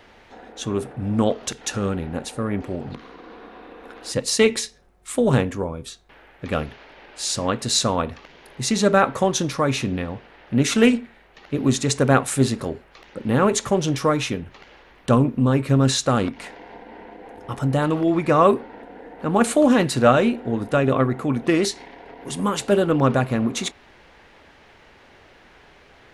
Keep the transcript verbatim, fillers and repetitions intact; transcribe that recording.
sort of not turning. That's very important. Set six, forehand drives. Again, side to side. This is about concentration now. Initially, it was just about physical, but now it's concentration. Don't make a mistake. Up and down the wall we go. Now my forehand today, or the day that I recorded this, was much better than my backhand, which is